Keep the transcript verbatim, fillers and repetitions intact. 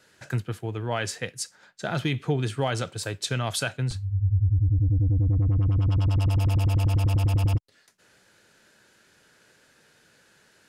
seconds before the rise hits. So as we pull this rise up to say two and a half seconds,